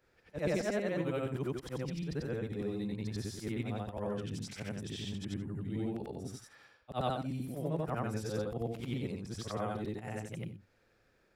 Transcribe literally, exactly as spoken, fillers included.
As I said, we're going to go to escaping my origins transition to renewables. Uh, the former Prime Minister Paul Keating described it as a